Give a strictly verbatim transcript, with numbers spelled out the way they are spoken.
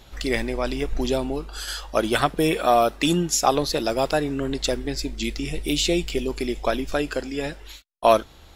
की रहने वाली है पूजा मोर, और यहाँ पे तीन सालों से लगातार इन्होंने चैंपियनशिप जीती है, एशियाई खेलों के लिए क्वालिफाई कर लिया है और